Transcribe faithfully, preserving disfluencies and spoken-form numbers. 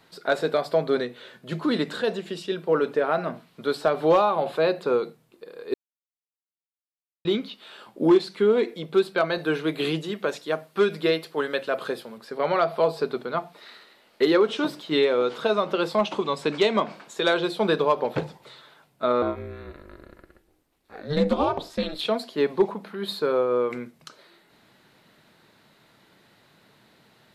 à cet instant donné. Du coup, il est très difficile pour le Terran de savoir en fait euh, Link ou est-ce que il peut se permettre de jouer greedy parce qu'il y a peu de gates pour lui mettre la pression. Donc c'est vraiment la force de cet opener. Et il y a autre chose qui est euh, très intéressant, je trouve, dans cette game, c'est la gestion des drops en fait. Euh, les drops, c'est une science qui est beaucoup plus euh,